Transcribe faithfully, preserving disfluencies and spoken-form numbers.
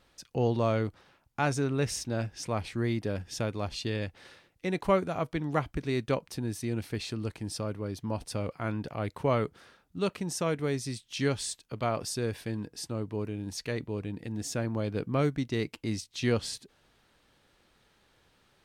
Although, as a listener slash reader said last year, in a quote that I've been rapidly adopting as the unofficial Looking Sideways motto, and I quote, "Looking Sideways is just about surfing, snowboarding and skateboarding in the same way that Moby Dick is just..."